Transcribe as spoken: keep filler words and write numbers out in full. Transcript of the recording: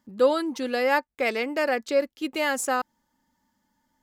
दोन जुलयाक कॅलेंडराचेर कितें आसा?